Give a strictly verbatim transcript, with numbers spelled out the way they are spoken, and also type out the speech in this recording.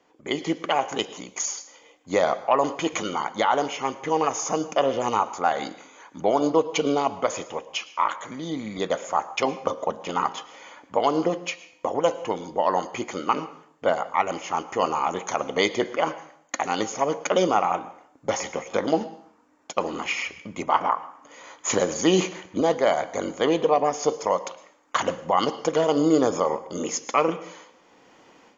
በኢትዮጵያ አትሌቲክስ የኦሎምፒክና የዓለም ሻምፒዮና ሰንጠረዥ አናት ላይ በወንዶችና በሴቶች አክሊል የደፋቸው በቆጅናት በወንዶች በሁለቱም በኦሎምፒክና በዓለም ሻምፒዮና ሪከርድ በኢትዮጵያ ቀነኒሳ በቀለ ይመራል። በሴቶች ደግሞ ጥሩነሽ ዲባባ። ስለዚህ ነገ ገንዘቤ ዲባባ ስትሮጥ ከልቧ ምት ጋር የሚነዘር ሚስጥር